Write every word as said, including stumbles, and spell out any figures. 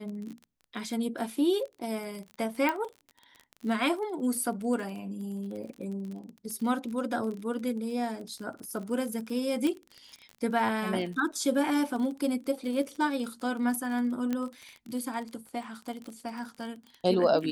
عشان يبقى فيه آه، تفاعل معاهم والسبورة، يعني ال- السمارت بورد او البورد اللي هي الش- السبورة الذكية دي تبقى تمام. تاتش بقى، فممكن الطفل يطلع يختار، مثلا نقول له دوس على التفاحة، اختار التفاحة، اختار، حلو يبقى قوي.